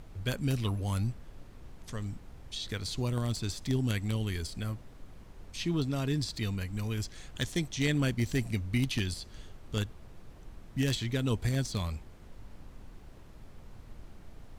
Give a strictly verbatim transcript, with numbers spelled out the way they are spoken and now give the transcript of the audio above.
Bette Midler one from, she's got a sweater on, says Steel Magnolias. Now, she was not in Steel Magnolias. I think Jan might be thinking of Beaches, but yeah, she's got no pants on.